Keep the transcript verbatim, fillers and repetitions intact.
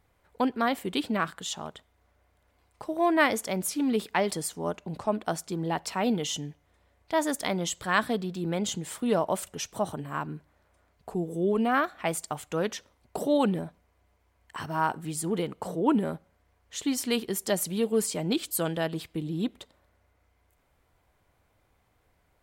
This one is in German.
und mal für dich nachgeschaut. Corona ist ein ziemlich altes Wort und kommt aus dem Lateinischen. Das ist eine Sprache, die die Menschen früher oft gesprochen haben. Corona heißt auf Deutsch Krone. Aber wieso denn Krone? Schließlich ist das Virus ja nicht sonderlich beliebt.